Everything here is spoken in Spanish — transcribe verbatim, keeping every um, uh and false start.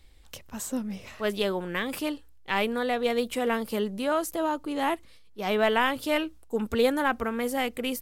¿Qué pasó, amiga? Pues llegó un ángel. Ahí no le había dicho el ángel, Dios te va a cuidar. Y ahí va el ángel cumpliendo la promesa de Cristo.